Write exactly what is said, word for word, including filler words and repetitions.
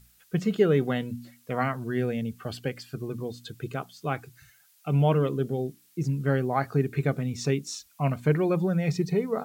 particularly when there aren't really any prospects for the Liberals to pick up. Like a moderate Liberal isn't very likely to pick up any seats on a federal level in the A C T, right?